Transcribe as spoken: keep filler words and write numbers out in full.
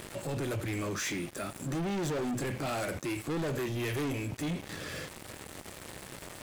o della prima uscita, diviso in tre parti, quella degli eventi,